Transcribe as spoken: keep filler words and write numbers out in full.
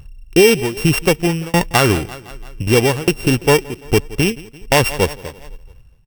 এই বৈশিষ্ট্যপূৰ্ণ আৰু ব্যৱহাৰিক শিল্পৰ উৎপত্তি অস্পষ্ট।